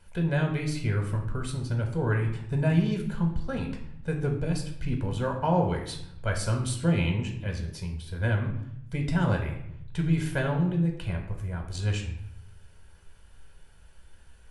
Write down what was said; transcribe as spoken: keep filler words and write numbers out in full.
Often nowadays hear from persons in authority the naive complaint that the best peoples are always, by some strange, as it seems to them, fatality, to be found in the camp of the opposition.